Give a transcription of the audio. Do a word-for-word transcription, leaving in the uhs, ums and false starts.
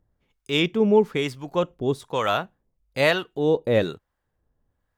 এইটো মোৰ ফেইচবুকত পোষ্ট কৰা এল. ও. এল